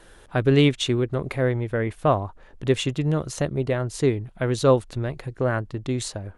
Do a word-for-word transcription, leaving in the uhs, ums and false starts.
I believed she would not carry me very far, but if she did not set me down soon, I resolved to make her glad to do so.